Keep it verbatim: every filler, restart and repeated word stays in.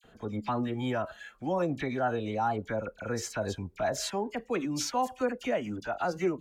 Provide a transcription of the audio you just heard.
di pandemia vuole integrare l'A I per restare sul pezzo, e poi un software che aiuta a sviluppare